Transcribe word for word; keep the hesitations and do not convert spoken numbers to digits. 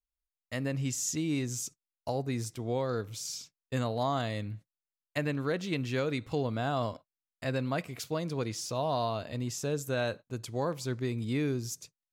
and then he sees all these dwarves in a line, and then Reggie and Jody pull him out, and then Mike explains what he saw, and he says that the dwarves are being used